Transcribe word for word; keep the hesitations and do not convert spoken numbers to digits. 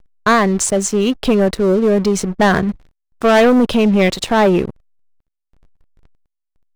And, says he, King O'Toole, you're a decent man, for I only came here to try you.